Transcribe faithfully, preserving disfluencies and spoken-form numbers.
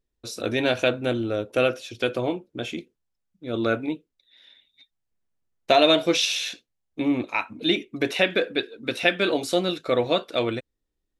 بس ادينا خدنا الثلاث تيشيرتات اهم، ماشي. يلا يا ابني، تعالى بقى نخش. امم ع- ليه بتحب ب- بتحب القمصان الكاروهات او اللي